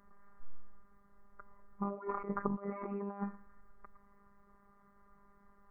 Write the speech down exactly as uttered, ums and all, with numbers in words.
Мультик балерина.